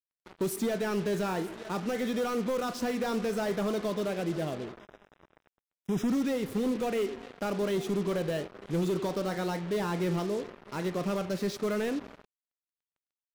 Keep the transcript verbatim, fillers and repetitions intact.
কুষ্টিয়াতে আনতে যাই, আপনাকে যদি রংপুর রাজশাহীতে আনতে যাই তাহলে কত টাকা দিতে হবে? শুরুতেই ফোন করে তারপরে শুরু করে দেয় যে হুজুর কত টাকা লাগবে, আগে ভালো আগে কথাবার্তা শেষ করে নেন,